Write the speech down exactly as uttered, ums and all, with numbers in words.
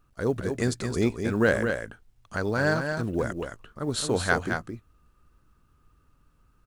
I opened it instantly and read. I laughed and wept. I was so happy.